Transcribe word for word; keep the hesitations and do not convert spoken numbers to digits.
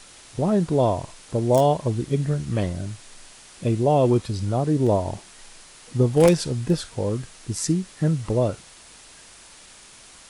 Blind law, the law of the ignorant man, a law which is not a law, the voice of discord, deceit, and blood.